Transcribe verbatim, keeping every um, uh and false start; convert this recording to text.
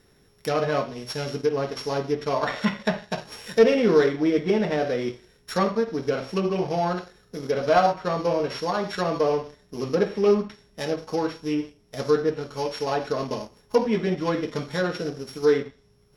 God help me, it sounds a bit like a slide guitar. At any rate, we again have a trumpet, we've got a flugelhorn, we've got a valve trombone, a slide trombone, a little bit of flute, and of course the ever difficult slide trombone. Hope you've enjoyed the comparison of the three.